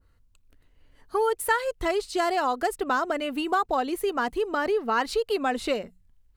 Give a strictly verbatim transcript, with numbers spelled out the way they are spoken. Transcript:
હું ઉત્સાહિત થઈશ જ્યારે ઓગસ્ટમાં મને વીમા પોલિસીમાંથી મારી વાર્ષિકી મળશે.